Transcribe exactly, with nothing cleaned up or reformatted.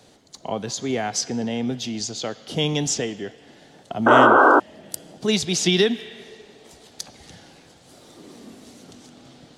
All this we ask in the name of Jesus, our King and Savior. Amen. Please be seated.